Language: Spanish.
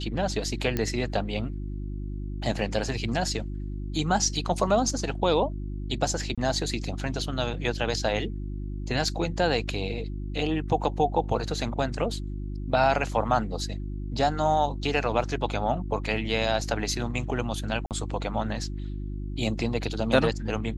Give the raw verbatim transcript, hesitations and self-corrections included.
gimnasio, así que él decide también enfrentarse al gimnasio. Y más, y conforme avanzas el juego y pasas gimnasios y te enfrentas una y otra vez a él, te das cuenta de que él poco a poco, por estos encuentros, va reformándose. Ya no quiere robarte el Pokémon porque él ya ha establecido un vínculo emocional con sus Pokémones y entiende que tú también Claro. debes tener un vínculo